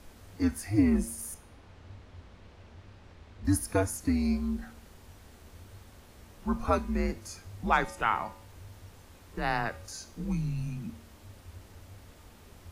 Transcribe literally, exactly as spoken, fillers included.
It's his disgusting, repugnant lifestyle that we